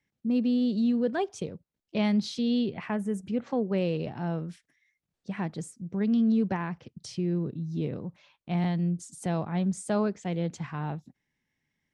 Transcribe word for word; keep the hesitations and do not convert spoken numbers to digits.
maybe you would like to. And she has this beautiful way of, yeah, just bringing you back to you. And so I'm so excited to have